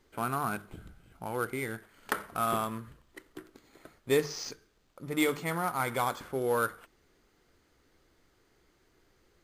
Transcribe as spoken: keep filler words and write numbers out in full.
why not? While we're here. Um, this video camera I got for